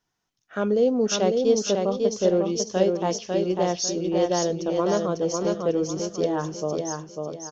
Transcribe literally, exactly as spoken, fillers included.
حمله موشکی سپاه تروریست‌های تکفیری در سوریه در انتقام حادثه تروریستی اهواز